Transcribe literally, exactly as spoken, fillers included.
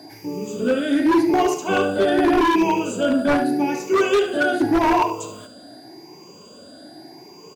Whose ladies must have their bosoms bent by strength and brought,